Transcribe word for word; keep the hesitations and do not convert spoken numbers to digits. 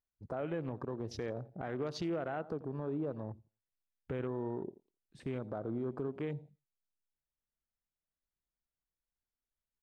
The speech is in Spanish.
Tablet no creo que sea. Algo así barato que uno diga, no. Pero, sin embargo, yo creo que